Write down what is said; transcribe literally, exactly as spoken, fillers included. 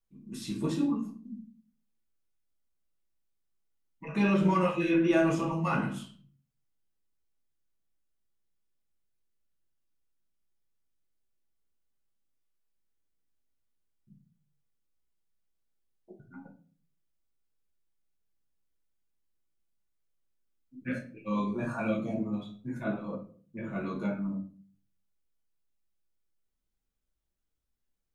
Si fuese un... ¿Por qué los monos de hoy en día no son humanos? Déjalo, déjalo, Carlos, déjalo, déjalo, Carlos.